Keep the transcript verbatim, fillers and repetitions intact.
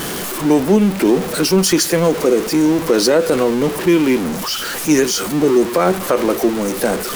L'Ubuntu és un sistema operatiu basat en el nucli Linux i desenvolupat per la comunitat